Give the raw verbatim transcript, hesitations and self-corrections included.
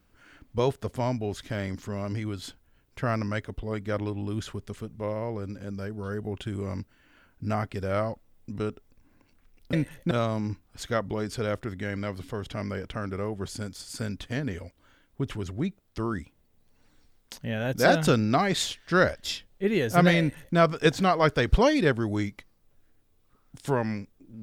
both the fumbles came from he was trying to make a play, got a little loose with the football, and, and they were able to um, knock it out. But and, um, Scott Blade said after the game that was the first time they had turned it over since Centennial, which was week three. Yeah, that's that's a, a nice stretch. It is. I mean, they, now it's not like they played every week from